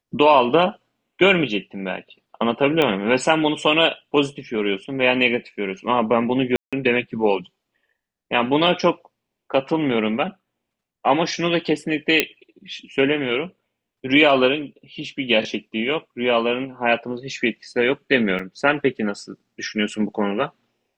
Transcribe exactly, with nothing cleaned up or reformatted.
doğalda görmeyecektin belki. Anlatabiliyor muyum? Ve sen bunu sonra pozitif yoruyorsun veya negatif yoruyorsun. Aa, ben bunu gördüm, demek ki bu oldu. Yani buna çok katılmıyorum ben. Ama şunu da kesinlikle söylemiyorum. Rüyaların hiçbir gerçekliği yok. Rüyaların hayatımızda hiçbir etkisi de yok demiyorum. Sen peki nasıl düşünüyorsun bu konuda?